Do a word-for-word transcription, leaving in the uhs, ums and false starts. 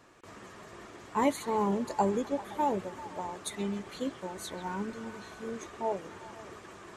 I found a little crowd of about twenty people surrounding the huge hall.